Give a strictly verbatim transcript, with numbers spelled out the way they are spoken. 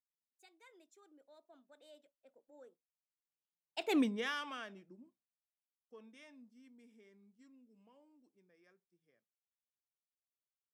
caggal nde cuudmi opon boɗeejo e ko ɓooyi. Ete mi nyaamaani ɗum ko nden njimi heen ngilngu mawngu ina yalti heen.